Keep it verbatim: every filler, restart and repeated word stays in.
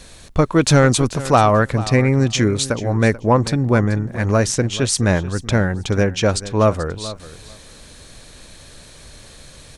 Puck returns with the flower containing the juice that will make wanton women and licentious men return to their just lovers.